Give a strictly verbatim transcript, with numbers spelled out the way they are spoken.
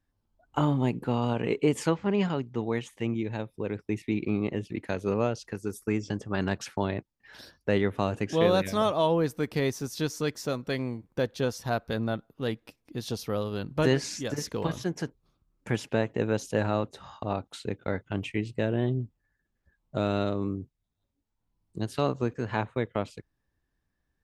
Oh my God. It- It's so funny how the worst thing you have politically speaking is because of us, because this leads into my next point that your politics Well, really that's are. not always the case. It's just like something that just happened that like is just relevant. But This yes, this go on. puts into perspective as to how toxic our country's getting. Um, and so like halfway across the